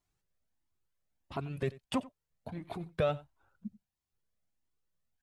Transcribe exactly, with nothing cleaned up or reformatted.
반대쪽 쿵쿵 따.